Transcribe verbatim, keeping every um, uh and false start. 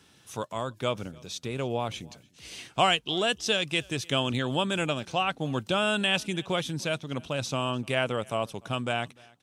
for our governor, the state of Washington. All right, let's uh, get this going here. One minute on the clock. When we're done asking the question, Seth, we're going to play a song, gather our thoughts. We'll come back.